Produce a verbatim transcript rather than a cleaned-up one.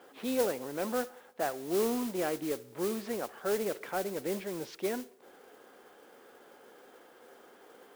Healing, remember that wound, the idea of bruising, of hurting, of cutting, of injuring the skin?